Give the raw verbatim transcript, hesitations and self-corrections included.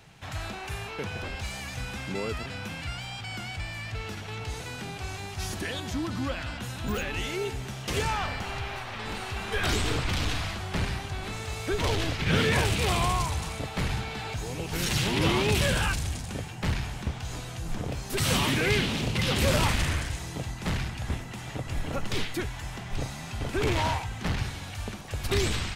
Stand your ground. Ready? Go!